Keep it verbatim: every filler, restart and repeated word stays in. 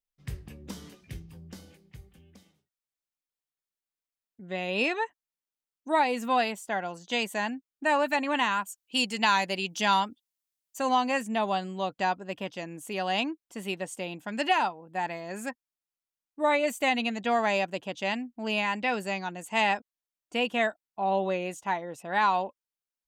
Babe? Roy's voice startles Jason, though if anyone asked, he'd deny that he jumped, so long as no one looked up at the kitchen ceiling to see the stain from the dough, that is. Roy is standing in the doorway of the kitchen, Leanne dozing on his hip. Daycare always tires her out.